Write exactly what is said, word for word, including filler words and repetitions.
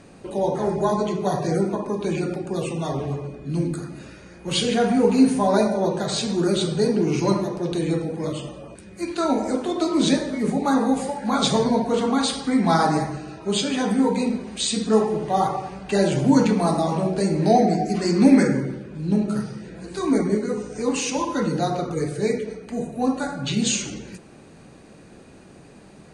Colocar um guarda de quarteirão para proteger a população na rua. Nunca. Você já viu alguém falar em colocar segurança dentro dos ônibus para proteger a população? Então, eu estou dando exemplo e vou, mas vou mais falar uma coisa mais primária. Você já viu alguém se preocupar que as ruas de Manaus não têm nome e nem número? Nunca. Então, meu amigo, eu, eu sou candidato a prefeito por conta disso.